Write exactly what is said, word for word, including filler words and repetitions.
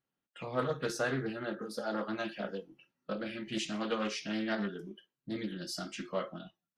تا حالا پسری بهم ابراز علاقه نکرده بود و بهم پیشنهاد آشنایی نداده بود. نمیدونستم چی کار کنم.